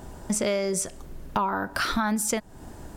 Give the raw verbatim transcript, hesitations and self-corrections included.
This is our constant